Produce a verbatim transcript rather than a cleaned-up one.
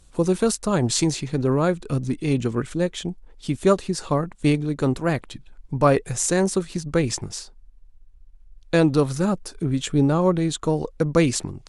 For the first time since he had arrived at the age of reflection, he felt his heart vaguely contracted by a sense of his baseness, and of that which we nowadays call abasement.